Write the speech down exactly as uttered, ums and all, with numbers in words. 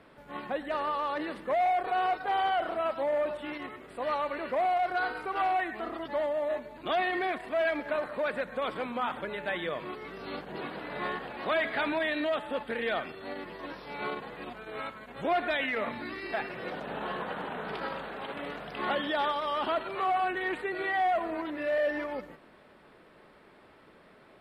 Я из города рабочий, славлю город свой трудом. Но и мы в своем колхозе тоже маху не даем. Кое-кому и нос утрем. Вот даем. А я одно лишь не умею.